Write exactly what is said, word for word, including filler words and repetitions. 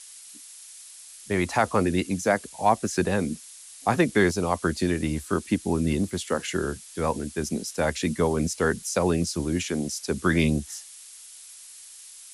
maybe tack on to the exact opposite end. I think there's an opportunity for people in the infrastructure development business to actually go and start selling solutions to bringing